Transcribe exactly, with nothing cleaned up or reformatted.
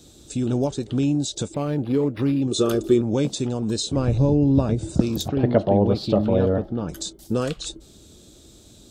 If you know what it means to find your dreams, I've been waiting on this my whole life. These dreams be waking me up at night. Night.